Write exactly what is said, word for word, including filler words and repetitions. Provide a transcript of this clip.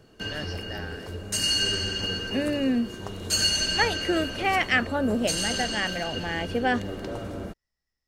น่าเสียดายอืมไม่คือแค่อ่ะพอหนูเห็นมาตรการมันออกมาใช่ป่ะ